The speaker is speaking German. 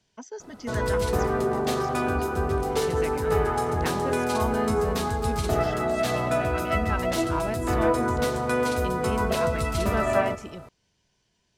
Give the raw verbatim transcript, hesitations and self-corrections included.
Was ist mit dieser Dankesformel? Ja, sehr gerne. Dankesformeln sind typische Schlussformeln am Ende eines Arbeitszeugnisses, in denen die Arbeitgeberseite ihr